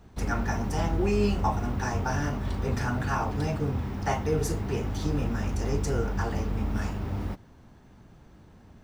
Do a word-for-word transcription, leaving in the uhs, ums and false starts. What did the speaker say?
กิจกรรมกลางแจ้งวิ่งออกกำลังกายบ้างเป็นครั้งคราวเพื่อให้คุณแตกได้รู้สึกเปลี่ยนที่ใหม่ๆจะได้เจออะไรใหม่ๆ